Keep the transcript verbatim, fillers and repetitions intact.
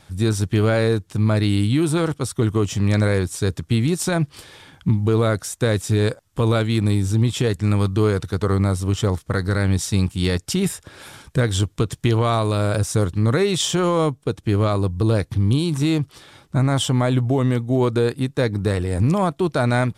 где запевает Мария Юзер, поскольку очень мне нравится эта певица. Была, кстати, половиной замечательного дуэта, который у нас звучал в программе Sink Your Teeth. Также подпевала A Certain Ratio, подпевала Black Midi на нашем альбоме года и так далее. Ну, а тут она